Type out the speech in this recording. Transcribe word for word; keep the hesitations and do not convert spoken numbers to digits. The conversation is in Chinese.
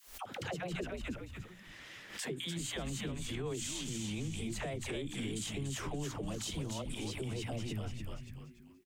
他相信什么？所以一相信只有喜迎，你在给野青出什么计谋，野青会相信吗？